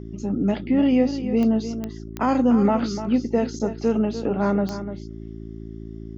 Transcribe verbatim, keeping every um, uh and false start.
Mercurius, Venus, Aarde, Mars, Jupiter, Saturnus, Uranus